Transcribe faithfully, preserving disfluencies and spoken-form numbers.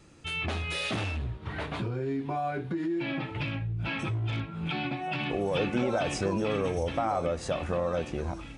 我的第一把琴就是我爸爸小时候的吉他。